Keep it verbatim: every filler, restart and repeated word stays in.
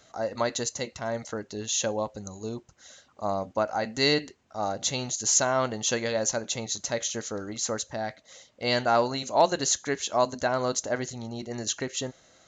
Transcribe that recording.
I, it might just take time for it to show up in the loop. Uh, but I did uh, change the sound and show you guys how to change the texture for a resource pack. And I will leave all the description, all the downloads to everything you need in the description.